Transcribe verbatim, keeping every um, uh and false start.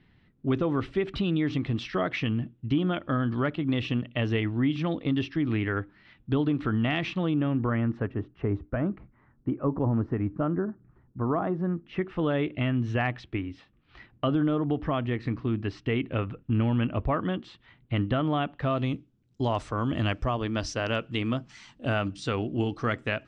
With over fifteen years in construction, DEMA earned recognition as a regional industry leader, building for nationally known brands such as Chase Bank, the Oklahoma City Thunder, Verizon, Chick-fil-A, and Zaxby's. Other notable projects include the State of Norman Apartments and Dunlap Coding Law Firm, and I probably messed that up, DEMA, um, so we'll correct that